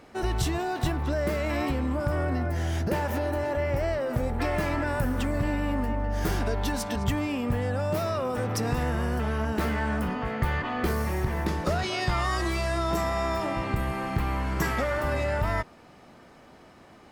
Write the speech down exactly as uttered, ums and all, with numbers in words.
The children playing, running, laughing at every game. I'm dreaming, just a dreaming all the time. Oh yeah, oh yeah, oh yeah.